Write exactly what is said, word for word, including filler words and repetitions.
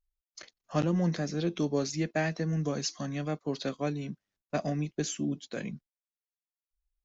حالا منتظر دو بازی بعدمون با اسپانیا و پرتغالیم و امید به صعود داریم.